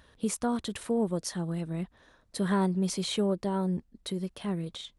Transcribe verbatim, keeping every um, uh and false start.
He started forwards, however, to hand Missus Shaw down to the carriage.